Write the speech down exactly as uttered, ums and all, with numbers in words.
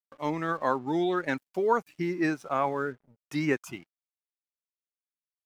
owner, our ruler, and fourth, he is our deity.